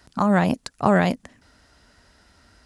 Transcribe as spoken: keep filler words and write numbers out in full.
All right, all right.